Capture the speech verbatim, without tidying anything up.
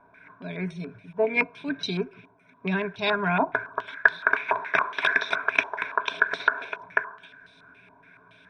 Where is he? Zdeněk Fučík behind camera.